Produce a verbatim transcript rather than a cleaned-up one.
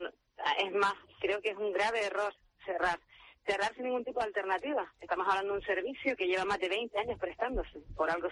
es más, creo que es un grave error cerrar. Cerrar sin ningún tipo de alternativa. Estamos hablando de un servicio que lleva más de veinte años prestándose, por algo